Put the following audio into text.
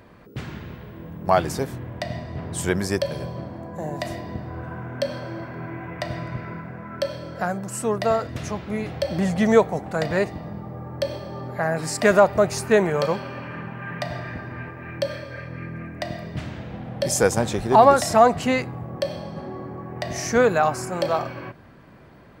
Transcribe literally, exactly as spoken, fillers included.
Maalesef süremiz yetmedi. Evet. Yani bu soruda çok bir bilgim yok Oktay Bey. Yani riske de atmak istemiyorum. İstersen çekilebilirsin. Ama sanki şöyle aslında